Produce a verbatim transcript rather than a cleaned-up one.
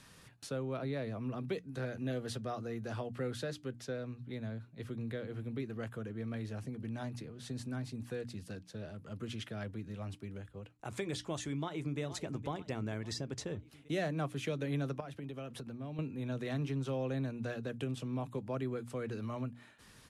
So uh, yeah, I'm, I'm a bit uh, nervous about the, the whole process, but um, you know, if we can go, if we can beat the record, it'd be amazing. I think it'd be ninety. It was since the nineteen thirties that uh, a British guy beat the land speed record. And fingers crossed, we might even be able to get the bike down there in December too. Yeah, no, for sure. The, you know, the bike's being developed at the moment. You know, the engine's all in, and they've done some mock-up bodywork for it at the moment.